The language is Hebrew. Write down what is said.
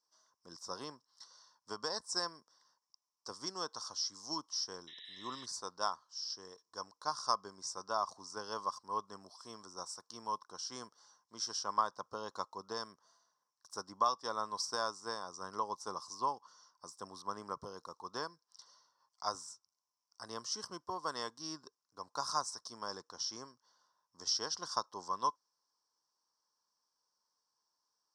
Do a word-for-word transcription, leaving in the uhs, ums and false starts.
המלצרים, ובעצם תבינו את החשיבות של ניהול מסעדה, שגם ככה במסעדה אחוזי רווח מאוד נמוכים וזה עסקים מאוד קשים. מי ששמע את הפרק הקודם, קצת דיברתי על הנושא הזה, אז אני לא רוצה לחזור, אז אתם מוזמנים לפרק הקודם. אז אני אמשיך מפה ואני אגיד, גם ככה העסקים האלה קשים, ושיש לך תובנות